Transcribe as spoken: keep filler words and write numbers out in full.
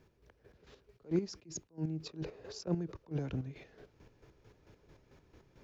корейский исполнитель самый популярный